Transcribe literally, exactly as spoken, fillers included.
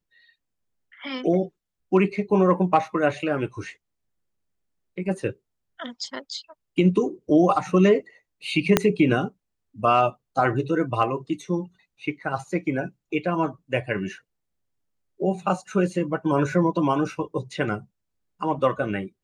হ্যাঁ ও পরীক্ষায় কোন রকম পাশ করে আসলে আমি খুশি। ঠিক আছে, আচ্ছা আচ্ছা। কিন্তু ও আসলে শিখেছে কিনা বা তার ভিতরে ভালো কিছু শিক্ষা আসছে কিনা এটা আমার দেখার বিষয়। ও ফার্স্ট হয়েছে বাট মানুষের মতো মানুষ হ- হচ্ছে না, আমার দরকার নাই।